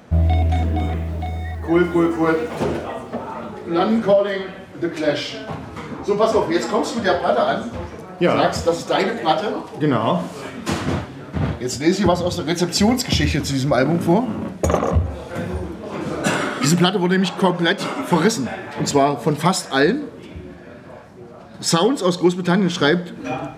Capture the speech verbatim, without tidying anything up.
Cool, cool, cool. London Calling, The Clash. So, pass auf, jetzt kommst du mit der Platte an. Ja. Sagst, das ist deine Platte. Genau. Jetzt lese ich was aus der Rezeptionsgeschichte zu diesem Album vor. Diese Platte wurde nämlich komplett verrissen. Und zwar von fast allen. Sounds aus Großbritannien schreibt